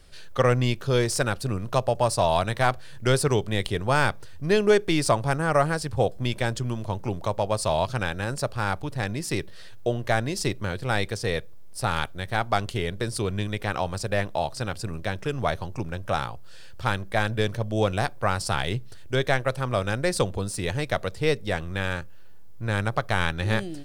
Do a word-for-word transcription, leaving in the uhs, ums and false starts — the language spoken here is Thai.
กรณีเคยสนับสนุนกปปสนะครับโดยสรุปเนี่ยเขียนว่าเนื่องด้วยปีสองพันห้าร้อยห้าสิบหกมีการชุมนุมของกลุ่มกปปสขณะนั้นสภาผู้แทนนิสิตองค์การนิสิตมหาวิทยาลัยเกษตรศาสตร์นะครับบางเขนเป็นส่วนหนึ่งในการออกมาแสดงออกสนับสนุนการเคลื่อนไหวของกลุ่มดังกล่าวผ่านการเดินขบวนและปราศัยโดยการกระทำเหล่านั้นได้ส่งผลเสียให้กับประเทศอย่างนานานับประการนะฮะ